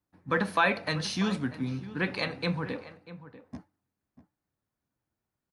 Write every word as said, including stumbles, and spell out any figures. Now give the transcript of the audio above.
But a fight ensues between Rick and Imhotep.